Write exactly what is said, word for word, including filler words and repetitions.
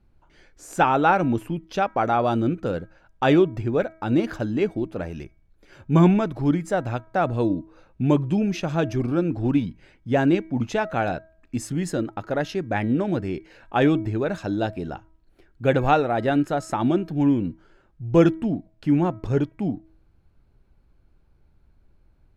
सालार मसूदच्या पाडावानंतर अयोध्येवर अनेक हल्ले होत राहिले. महम्मद घोरीचा धाकटा भाऊ मखदूम शाह झुर्रन घोरी याने पुढच्या काळात इसवी सन अकराशे ब्याण्णव मध्ये अयोध्येवर हल्ला केला. गढवाल राजांचा सामंत म्हणून बरतू किंवा भरतू